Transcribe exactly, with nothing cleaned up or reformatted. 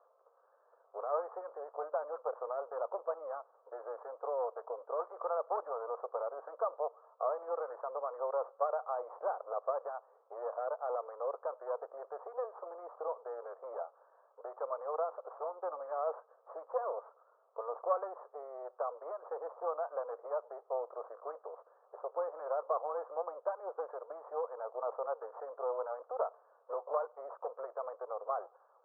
Una vez se identificó el daño, el personal de la compañía, desde el centro de control y con el apoyo de los operarios en campo, ha venido realizando maniobras para aislar la falla y dejar a la menor cantidad de clientes sin el suministro de energía. Dichas maniobras son denominadas switcheos, con los cuales eh, también se gestiona la energía de otros circuitos. Esto puede generar bajones momentáneos de servicio en algunas zonas del centro de Buenaventura, lo cual es completamente normal.